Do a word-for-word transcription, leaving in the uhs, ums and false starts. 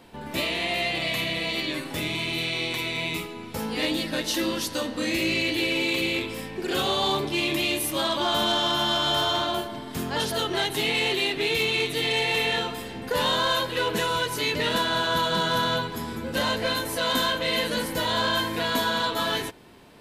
Я не хочу, чтобы были громкими слова, а чтоб на деле видел, как люблю тебя до конца без остатка.